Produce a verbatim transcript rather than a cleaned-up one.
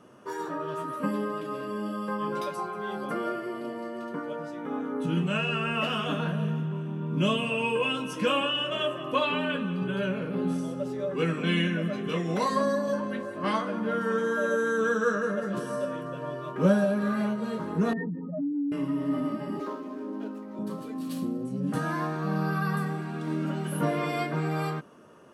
Tonight, no one's gonna find us. We'll leave the world behind us. Wherever it runs.